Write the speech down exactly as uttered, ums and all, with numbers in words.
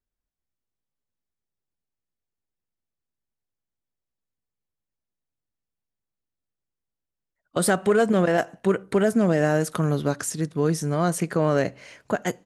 O sea, puras novedad, puras novedades con los Backstreet Boys, ¿no? Así como de, cua- eh,